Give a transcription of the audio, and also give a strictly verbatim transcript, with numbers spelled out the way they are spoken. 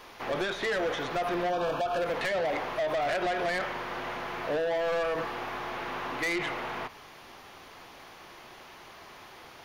Well, this here, which is nothing more than a bucket of a tail light, of a headlight lamp, or gauge